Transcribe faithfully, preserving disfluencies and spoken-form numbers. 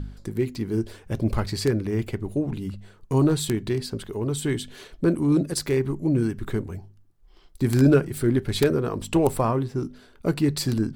Det vigtige ved, at den praktiserende læge kan berolige, undersøge det, som skal undersøges, men uden at skabe unødig bekymring. Det vidner ifølge patienterne om stor faglighed og giver tillid